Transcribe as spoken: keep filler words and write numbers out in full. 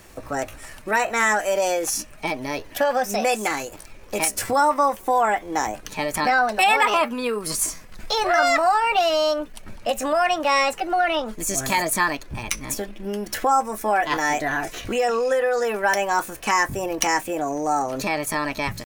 Real quick. Right now it is at night. twelve oh six. Midnight. It's twelve oh four at night. Cat time. No, in the and morning. I have Muse. In the morning. It's morning, guys. Good morning. This is catatonic at night. So twelve oh four at after night. Dark. We are literally running off of caffeine and caffeine alone. Catatonic after.